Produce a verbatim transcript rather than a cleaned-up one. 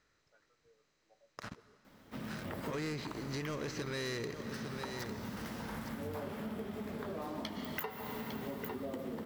Oye, Gino, este me, este me...